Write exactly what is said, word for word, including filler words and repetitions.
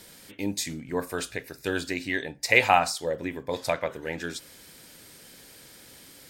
into your first pick for Thursday here in Tejas, where I believe we're both talking about the Rangers.